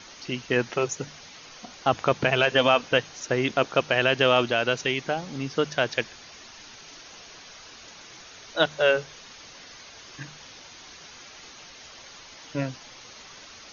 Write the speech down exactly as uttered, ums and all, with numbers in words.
ठीक है, तो स- आपका पहला जवाब स- सही, आपका पहला जवाब ज्यादा सही था, उन्नीस सौ छियासठ।